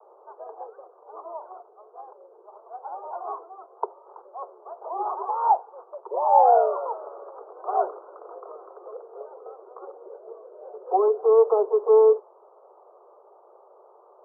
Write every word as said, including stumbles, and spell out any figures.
Point two, constitute.